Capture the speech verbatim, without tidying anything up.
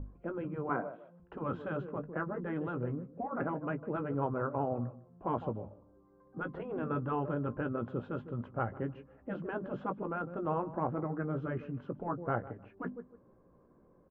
in the U S to assist with everyday living or to help make living on their own possible. The Teen and Adult Independence Assistance Package is meant to supplement the nonprofit organization support package, which